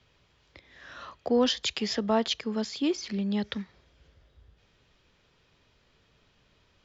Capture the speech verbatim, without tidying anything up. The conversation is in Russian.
кошечки собачки у вас есть или нету